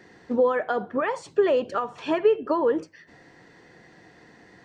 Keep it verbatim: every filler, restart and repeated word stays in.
wore a breastplate of heavy gold